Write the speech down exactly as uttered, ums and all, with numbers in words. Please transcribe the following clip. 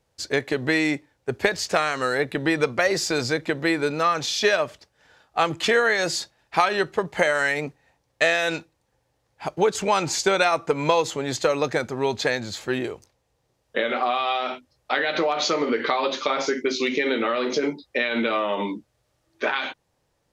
It could be the pitch timer. It could be the bases. It could be the non-shift. I'm curious how you're preparing and which one stood out the most when you started looking at the rule changes for you. And uh, I got to watch some of the College Classic this weekend in Arlington, and um, that